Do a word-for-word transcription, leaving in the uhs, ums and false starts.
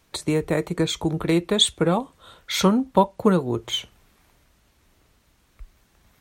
Les dietètiques concretes, però, són poc coneguts.